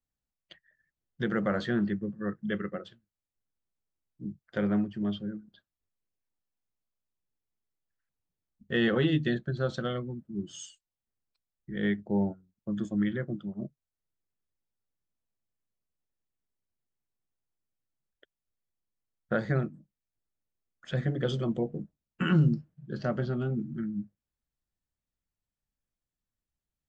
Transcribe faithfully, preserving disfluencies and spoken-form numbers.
De preparación, el tiempo de pre- de preparación. Tarda mucho más, obviamente. Eh, oye, ¿y tienes pensado hacer algo con tus, eh, con, con tu familia, con tu mamá? ¿Sabes que, sabes que en mi caso tampoco? Estaba pensando en, en-